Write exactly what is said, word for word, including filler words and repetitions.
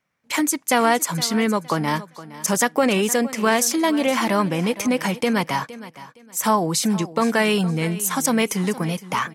편집자와 점심을 먹거나 저작권 에이전트와 실랑이를 하러 맨해튼에 갈 때마다 서 오십육 번가에 있는 서점에 들르곤 했다.